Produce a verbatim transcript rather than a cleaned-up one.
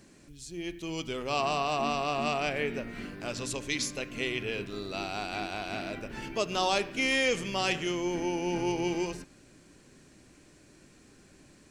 Easy to deride as a sophisticated lad, but now I'd give my youth